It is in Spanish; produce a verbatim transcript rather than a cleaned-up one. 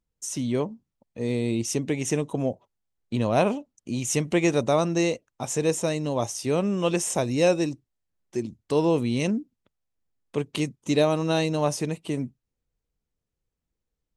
sí, yo, eh, y siempre quisieron como innovar y siempre que trataban de hacer esa innovación no les salía del, del todo bien porque tiraban unas innovaciones que